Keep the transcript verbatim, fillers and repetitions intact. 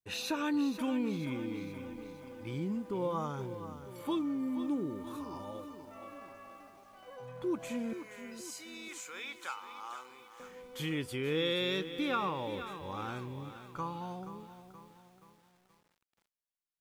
山中雨，林端风怒号。不知溪水涨，只觉钓船高。